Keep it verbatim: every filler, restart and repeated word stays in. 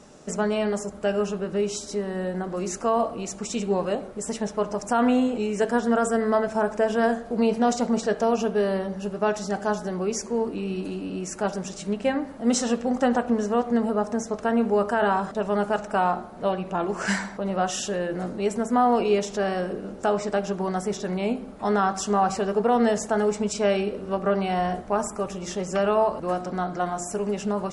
Zwalniają nas od tego, żeby wyjść na boisko i spuścić głowy. Jesteśmy sportowcami i za każdym razem mamy w charakterze, w umiejętnościach myślę to, żeby, żeby walczyć na każdym boisku i, i, i z każdym przeciwnikiem. Myślę, że punktem takim zwrotnym chyba w tym spotkaniu była kara, czerwona kartka Oli Paluch, ponieważ no, jest nas mało i jeszcze stało się tak, że było nas jeszcze mniej. Ona trzymała środek obrony, stanęłyśmy dzisiaj w obronie płasko, czyli sześć zero. Była to na, dla nas również nowość.